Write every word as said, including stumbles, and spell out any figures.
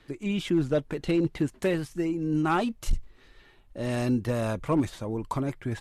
The issues that pertain to Thursday night, and uh, I promise I will connect with